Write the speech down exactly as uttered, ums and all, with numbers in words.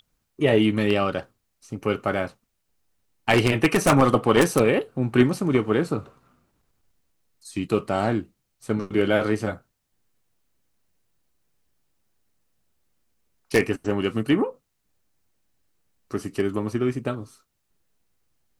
Y ahí media hora, sin poder parar. Hay gente que se ha muerto por eso, ¿eh? Un primo se murió por eso. Sí, total. Se murió de la risa. ¿Qué? ¿Que se murió mi primo? Pues si quieres vamos y lo visitamos.